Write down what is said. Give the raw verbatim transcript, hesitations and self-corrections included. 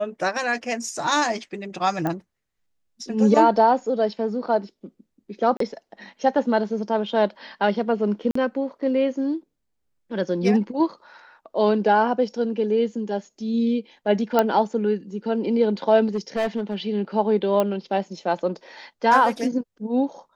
und daran erkennst du, ah, ich bin im Träumeland. Das ja, das oder ich versuche halt, ich, ich glaube, ich, ich habe das mal, das ist total bescheuert, aber ich habe mal so ein Kinderbuch gelesen oder so ein ja. Jugendbuch und da habe ich drin gelesen, dass die, weil die konnten auch so, die konnten in ihren Träumen sich treffen in verschiedenen Korridoren und ich weiß nicht was und da ja, aus diesem Buch